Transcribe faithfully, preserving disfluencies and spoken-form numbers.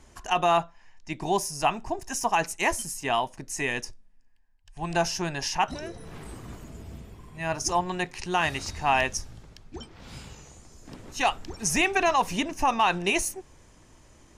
Aber die große Zusammenkunft ist doch als erstes hier aufgezählt. Wunderschöne Schatten. Ja, das ist auch nur eine Kleinigkeit. Tja, sehen wir dann auf jeden Fall mal im nächsten